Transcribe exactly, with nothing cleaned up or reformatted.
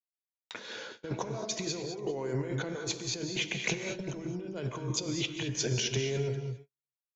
Beim Kollaps dieser Hohlräume kann aus bisher nicht geklärten Gründen ein kurzer Lichtblitz entstehen.